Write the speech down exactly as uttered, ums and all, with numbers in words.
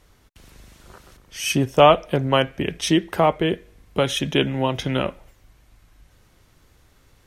She thought it might be a cheap copy, but she didn't want to know.